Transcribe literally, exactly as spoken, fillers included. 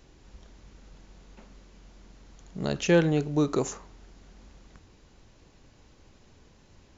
начальник быков